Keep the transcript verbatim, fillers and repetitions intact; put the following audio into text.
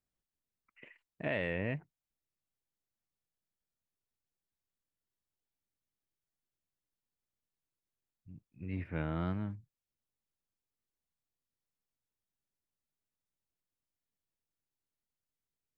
É, Nirvana.